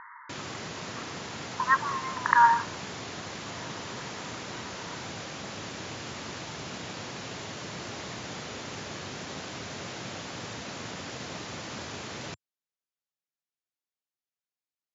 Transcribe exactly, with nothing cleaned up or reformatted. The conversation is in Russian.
Я в нее играю.